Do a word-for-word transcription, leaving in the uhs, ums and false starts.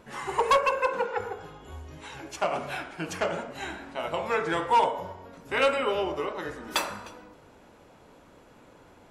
자, 일단 자, 선물을 드렸고 샐러드를 먹어보도록 하겠습니다.